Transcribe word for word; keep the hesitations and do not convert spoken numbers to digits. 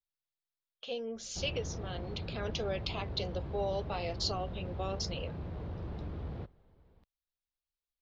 King Sigismund counter-attacked in the fall by assaulting Bosnia.